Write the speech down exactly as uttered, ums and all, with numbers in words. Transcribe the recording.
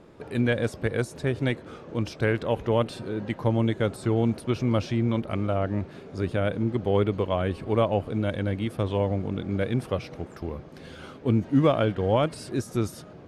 in der S P S-Technik und stellt auch dort die Kommunikation zwischen Maschinen und Anlagen sicher im Gebäudebereich oder auch in der Energieversorgung und in der Infrastruktur. Und überall dort ist es